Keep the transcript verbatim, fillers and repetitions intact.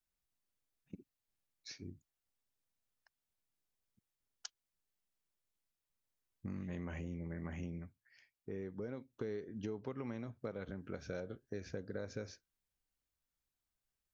Sí, mm, me imagino, me imagino. Eh, bueno, pues yo por lo menos para reemplazar esas grasas